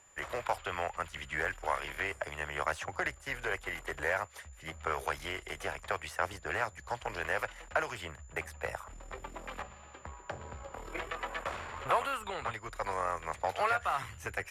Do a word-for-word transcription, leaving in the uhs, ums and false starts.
les comportements individuels pour arriver à une amélioration collective de la qualité de l'air. Philippe Royer est directeur du service de l'air du canton de Genève, à l'origine d'Experts. Dans deux secondes. On l'écoutera dans un instant. On l'a pas. Cet